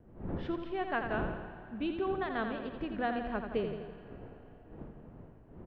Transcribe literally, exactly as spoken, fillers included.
সুখিয়া কাকা বিটৌনা নামে একটি গ্রামে থাকতেন।